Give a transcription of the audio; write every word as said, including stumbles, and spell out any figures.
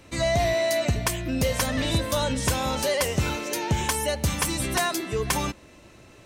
Mes amis font changer. C'est tout système, yo pour